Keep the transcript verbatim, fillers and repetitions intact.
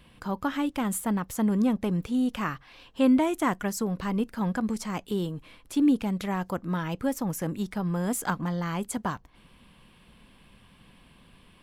เขาก็ให้การสนับสนุนอย่างเต็มที่ค่ะเห็นได้จากกระทรวงพาณิชย์ของกัมพูชาเองที่มีการตรากฎหมายเพื่อส่งเสริมอีคอมเมิร์ซออกมาหลายฉบับ